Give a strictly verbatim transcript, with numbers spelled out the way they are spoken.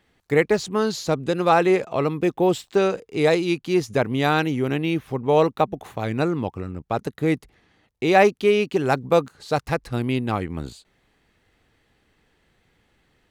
کرٛیٹس منٛز سپدٕنہٕ والہِ اولمپِیاکوس تہٕ اے ایی کے یَس درمِیان یوٗنٲنی فُٹ بال کپُک فائنل مۄکلٕنہٕ پتہٕ کھٔتۍ اے ایی کے یِکۍ لگ بگ ستَھ ہتھ حٲمی ناوِ منٛز۔